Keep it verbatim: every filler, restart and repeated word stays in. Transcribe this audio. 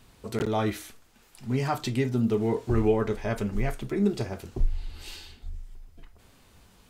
of their life. We have to give them the reward of heaven. We have to bring them to heaven.